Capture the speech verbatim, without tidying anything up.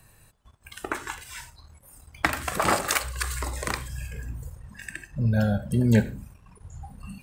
N tiếng Nhật